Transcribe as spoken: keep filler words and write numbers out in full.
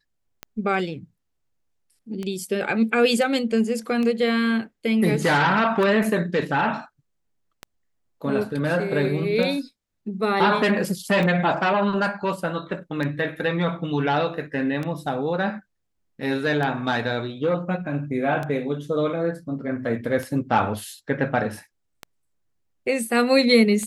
Vale, listo. Am- Avísame entonces cuando ya tengas. Ya puedes empezar con las Ok, primeras preguntas. Ah, vale. se, se me pasaba una cosa, no te comenté el premio acumulado que tenemos ahora. Es de la maravillosa cantidad de ocho dólares con treinta y tres centavos. ¿Qué te parece? Está muy bien,